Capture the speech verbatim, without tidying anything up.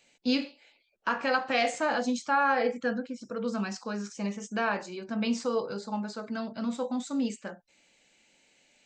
E aquela peça, a gente está evitando que se produza mais coisas sem necessidade. Eu também sou, eu sou uma pessoa que não, eu não sou consumista.